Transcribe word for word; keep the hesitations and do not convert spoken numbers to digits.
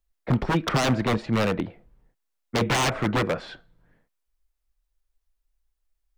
complete crimes against humanity. May God forgive us.